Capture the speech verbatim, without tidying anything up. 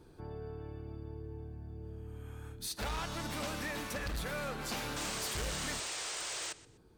Start with good intentions.